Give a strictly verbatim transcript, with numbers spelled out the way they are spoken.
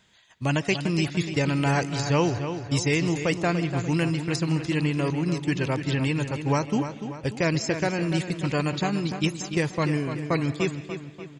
Manakaiky ny fifidianana izao izay no fahitany vavonan'ny firaisamonim-pirenena roa ny toetra raha-pirenena tato ato ka nisakanany ny fitondrana trano ny etsika fanehoan-kevitra.